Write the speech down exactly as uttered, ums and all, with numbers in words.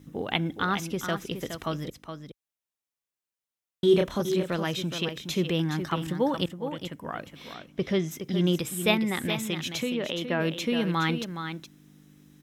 and ask and yourself ask if yourself it's positive. If it's positive. You need a positive, need a positive relationship, relationship to being uncomfortable, to being uncomfortable in order to grow. To grow. Because, because you need to send, need to that, send message that message to your ego, to your, to your mind,